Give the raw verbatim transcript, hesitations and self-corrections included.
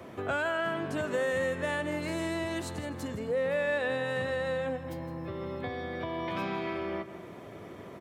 until they vanished into the air.